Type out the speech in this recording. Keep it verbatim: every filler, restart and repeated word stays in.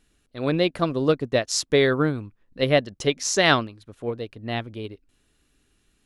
And when they come to look at that spare room, they had to take soundings before they could navigate it.